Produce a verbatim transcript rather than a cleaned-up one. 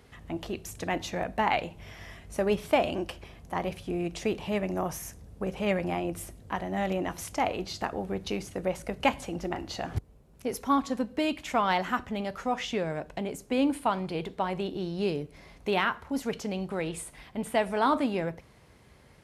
and keeps dementia at bay. So we think that if you treat hearing loss with hearing aids at an early enough stage, that will reduce the risk of getting dementia. It's part of a big trial happening across Europe, and it's being funded by the E U. The app was written in Greece and several other European